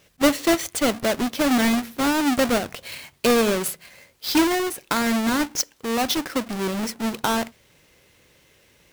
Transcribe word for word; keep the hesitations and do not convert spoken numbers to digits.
The fifth tip that we can learn from the book is humans are not logical beings. We are